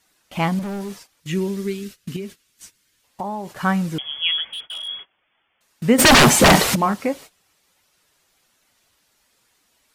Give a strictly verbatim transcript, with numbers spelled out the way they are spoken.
Candles, jewelry, gifts, all kinds of... Visit us at Market